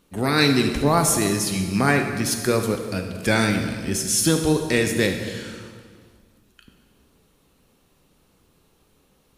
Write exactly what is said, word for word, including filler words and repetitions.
grinding process, you might discover a diamond. It's as simple as that.